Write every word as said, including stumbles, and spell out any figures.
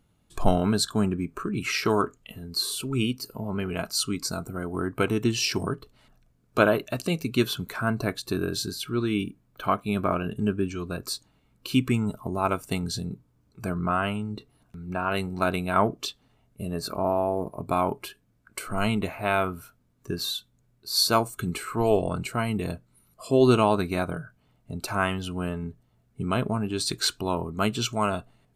poem is going to be pretty short and sweet. Oh, maybe not sweet's not the right word, but it is short. But I, I think to give some context to this, it's really talking about an individual that's keeping a lot of things in their mind, not letting out, and it's all about trying to have this self-control and trying to hold it all together in times when you might want to just explode, might just want to